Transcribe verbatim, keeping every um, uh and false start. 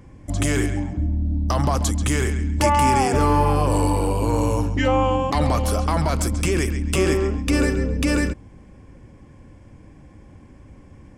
Get it. I'm about to get it. Get, get it all. I'm about to, I'm about to get it. Get it. Get it. Get it.